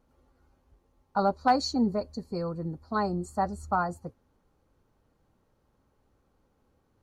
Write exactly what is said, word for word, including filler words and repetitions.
A Laplacian vector field in the plane satisfies the